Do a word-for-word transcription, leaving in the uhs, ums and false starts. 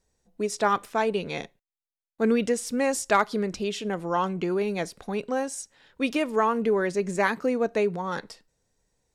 We stop fighting it. When we dismiss documentation of wrongdoing as pointless, we give wrongdoers exactly what they want.